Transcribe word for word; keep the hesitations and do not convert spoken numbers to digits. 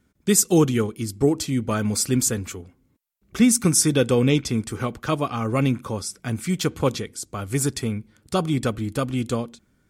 This audio is brought to you by Muslim Central. Please consider donating to help cover our running costs and future projects by visiting w w w dot